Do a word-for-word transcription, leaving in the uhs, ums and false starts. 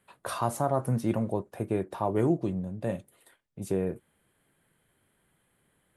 가사라든지 이런 거 되게 다 외우고 있는데, 이제